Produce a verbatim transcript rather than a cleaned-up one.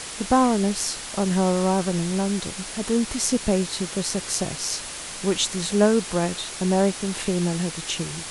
The Baroness, on her arrival in London, had anticipated the success which this low-bred American female had achieved.